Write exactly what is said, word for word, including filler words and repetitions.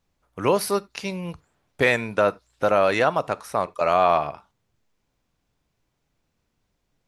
ロス近辺だったら山たくさんあるから、